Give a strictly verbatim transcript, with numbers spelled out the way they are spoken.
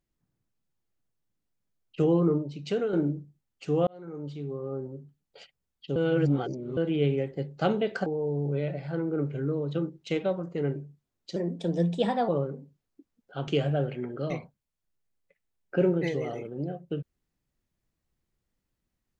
좋은 음식, 저는 좋아하는 음식은, 저리 얘기할 때 담백하고 하는 거는 별로, 좀, 제가 볼 때는, 저는 좀 느끼하다고, 느끼하다 그러는 거, 네. 그런 거 네네네. 좋아하거든요.